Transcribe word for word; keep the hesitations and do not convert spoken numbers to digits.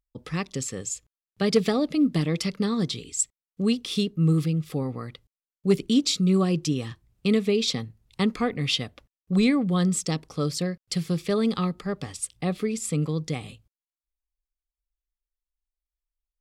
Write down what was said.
practices. By developing better technologies, we keep moving forward. With each new idea, innovation, and partnership, we're one step closer to fulfilling our purpose every single day.